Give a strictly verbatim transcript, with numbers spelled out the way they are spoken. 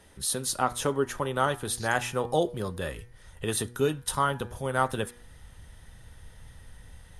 Since October twenty-ninth is National Oatmeal Day, it is a good time to point out that if